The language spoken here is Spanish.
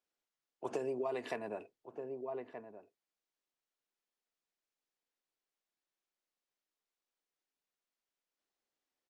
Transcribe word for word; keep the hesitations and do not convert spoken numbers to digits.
Usted es igual en general. Usted es igual en general.